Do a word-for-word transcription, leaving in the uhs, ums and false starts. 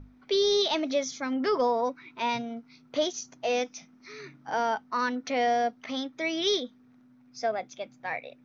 copy images from Google and paste it uh, onto Paint three D. So let's get started.